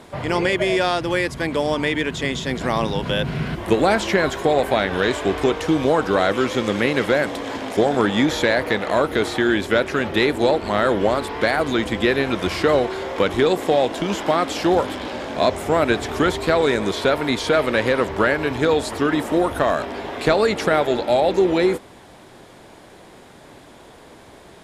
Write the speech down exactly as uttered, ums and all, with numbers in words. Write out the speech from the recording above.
You know, maybe uh, the way it's been going, maybe it'll change things around a little bit. The last chance qualifying race will put two more drivers in the main event. Former U S A C and ARCA Series veteran Dave Weltmeyer wants badly to get into the show, but he'll fall two spots short. Up front, it's Chris Kelly in the seventy-seven ahead of Brandon Hill's thirty-four car. Kelly traveled all the way